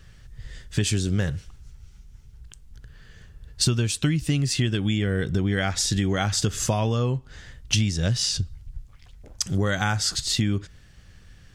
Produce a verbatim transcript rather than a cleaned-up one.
fishers of men. So there's three things here that we are that we are asked to do. We're asked to follow Jesus. We're asked to